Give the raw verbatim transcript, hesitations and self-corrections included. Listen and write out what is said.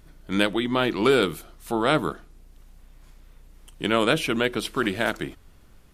and that we might live forever. You know, that should make us pretty happy.